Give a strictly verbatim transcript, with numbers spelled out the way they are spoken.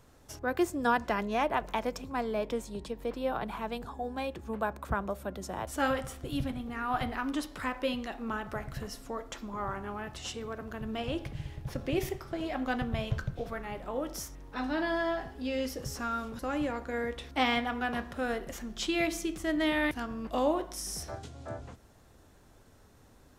Work is not done yet. I'm editing my latest YouTube video on having homemade rhubarb crumble for dessert. So it's the evening now and I'm just prepping my breakfast for tomorrow and I wanted to share what I'm gonna make. So basically I'm gonna make overnight oats. I'm gonna use some soy yogurt and I'm gonna put some chia seeds in there, some oats,